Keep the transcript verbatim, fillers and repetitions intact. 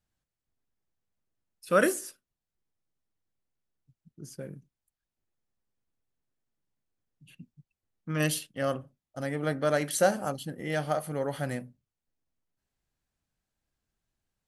سواريز. سواريز. ماشي يلا. انا اجيب لك بقى لعيب سهل علشان ايه هقفل واروح انام.